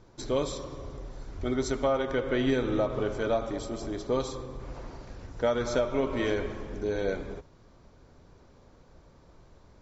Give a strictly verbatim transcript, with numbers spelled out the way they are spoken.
Hristos, pentru că se pare că pe El l-a preferat Iisus Hristos, care se apropie de